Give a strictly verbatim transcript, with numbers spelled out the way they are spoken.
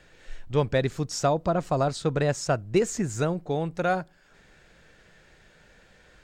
do Ampere Futsal para falar sobre essa decisão contra